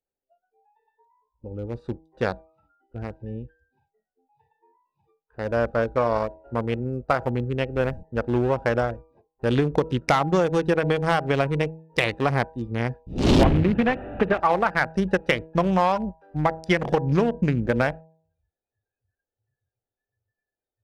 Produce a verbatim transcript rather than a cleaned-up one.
บอกเลยว่าสุดจัดรหัสนี้ใครได้ไปก็มาเม้นใต้คอมเมนต์พี่แน็กด้วยนะอยากรู้ว่าใครได้อย่าลืมกดติดตามด้วยเพื่อจะได้ไม่พลาดเวลาพี่แน็กแจกรหัสอีกนะวันนี้พี่แน็กก็จะเอารหัสที่จะแจกน้องๆมาเกียนคนรูปหนึ่งกันนะ